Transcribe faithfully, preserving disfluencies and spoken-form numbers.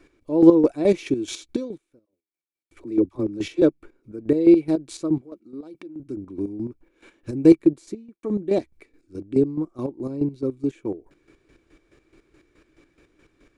Although ashes still fell softly upon the ship, the day had somewhat lightened the gloom, and they could see from deck the dim outlines of the shore.